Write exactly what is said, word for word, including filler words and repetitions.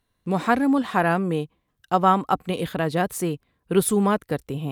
محرم الحرام میں عوام اپنے اخراجات سے رسومات کرتے ہیں۔